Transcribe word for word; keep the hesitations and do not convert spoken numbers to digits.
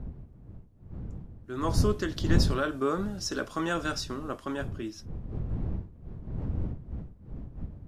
Le morceau tel qu'il est sur l'album, c'est la première version, la première prise.